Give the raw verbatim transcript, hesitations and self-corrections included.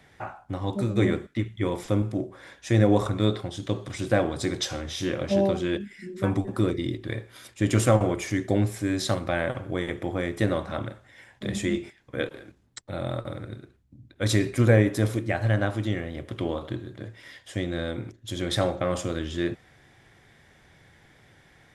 然后各个有嗯，地有分布，所以呢，我很多的同事都不是在我这个城市，而是都哦，是明白。分布各地。对，所以就算我去公司上班，我也不会见到他们。对，所嗯，以呃呃，而且住在这附亚特兰大附近的人也不多。对对对，所以呢，就是像我刚刚说的，就是